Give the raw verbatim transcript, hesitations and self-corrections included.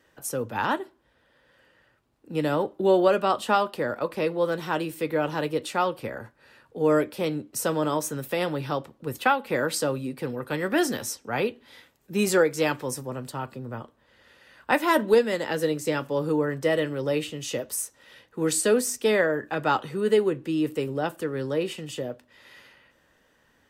That's so bad. You know, well, what about childcare? Okay, well, then how do you figure out how to get childcare? Or can someone else in the family help with childcare so you can work on your business, right? These are examples of what I'm talking about. I've had women, as an example, who were in dead-end relationships, who were so scared about who they would be if they left the relationship,